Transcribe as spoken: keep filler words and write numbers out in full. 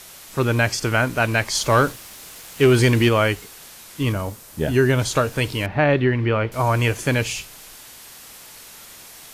for the next event, that next start, it was going to be like, you know, yeah. you're going to start thinking ahead. You're going to be like, oh, I need to finish